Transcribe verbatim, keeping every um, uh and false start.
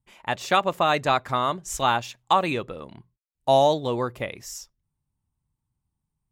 at shopify.com slash audioboom, all lowercase.